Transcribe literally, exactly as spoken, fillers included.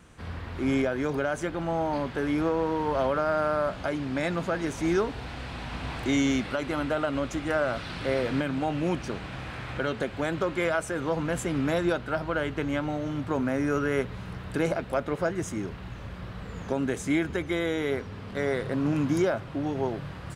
Y a Dios gracias, como te digo, ahora hay menos fallecidos y prácticamente a la noche ya eh, mermó mucho. Pero te cuento que hace dos meses y medio atrás por ahí teníamos un promedio de tres a cuatro fallecidos. Con decirte que eh, en un día hubo